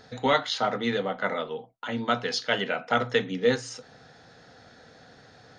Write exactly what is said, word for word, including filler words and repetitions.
Lekuak sarbide bakarra du, hainbat eskailera tarte bidez